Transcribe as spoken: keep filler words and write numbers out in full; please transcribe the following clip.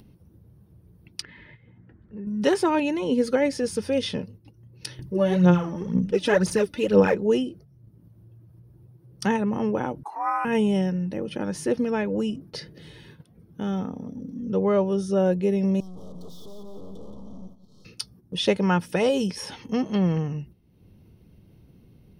That's all you need. His grace is sufficient. When um, they tried to sift Peter like wheat, I had a moment where I was crying. They were trying to sift me like wheat. Um, the world was uh, getting me, was shaking my faith. Mm-mm.